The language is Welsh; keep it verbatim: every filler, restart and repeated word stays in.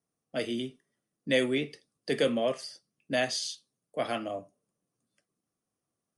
Mae hi, newid, dy gymorth, nes, gwahanol.